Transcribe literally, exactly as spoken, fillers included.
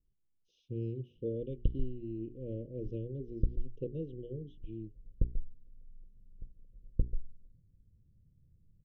Sim, fora que ah, as armas, às vezes, até nas mãos de.